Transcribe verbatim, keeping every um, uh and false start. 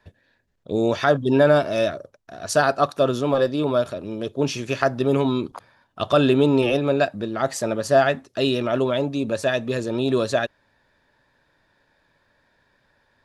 وحابب ان انا آه، اساعد اكتر الزملاء دي، وما يخ- ما يكونش في حد منهم اقل مني علما. لا بالعكس، انا بساعد اي معلومة عندي بساعد بيها زميلي واساعد